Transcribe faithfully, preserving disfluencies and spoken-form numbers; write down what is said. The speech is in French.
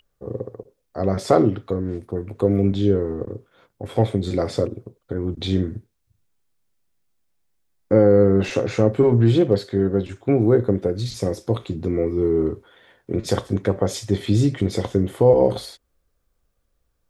à la salle, comme, comme, comme on dit euh, en France, on dit la salle, au gym. Euh, je, je suis un peu obligé parce que bah, du coup, ouais, comme tu as dit, c'est un sport qui te demande euh, une certaine capacité physique, une certaine force.